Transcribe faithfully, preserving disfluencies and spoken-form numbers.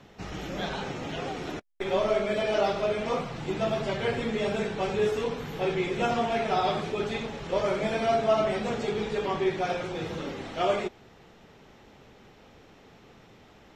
గౌరవ ఎమ్మెల్యే గారి ఆధ్వర్యంలో ఇంత మంది చక్కటి టీం మీ అందరికి పనిచేస్తూ మరి మీ ఇళ్లలో ఇక్కడ ఆఫీస్కి వచ్చి గౌరవ ఎమ్మెల్యే గారి ద్వారా మీ అందరూ చెప్పించే పంపిణీ కార్యక్రమం చేస్తున్నారు కాబట్టి